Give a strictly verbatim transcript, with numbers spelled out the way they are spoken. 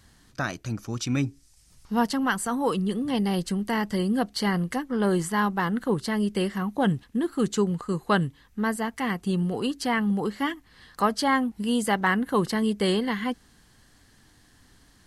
tại thành phố Hồ Chí Minh. Vào trong mạng xã hội những ngày này chúng ta thấy ngập tràn các lời rao bán khẩu trang y tế kháng khuẩn, nước khử trùng, khử khuẩn mà giá cả thì mỗi trang mỗi khác. Có trang ghi giá bán khẩu trang y tế là hai